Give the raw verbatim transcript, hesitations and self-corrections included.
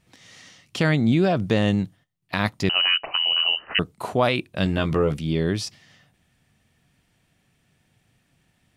Karen, you have been active for quite a number of years.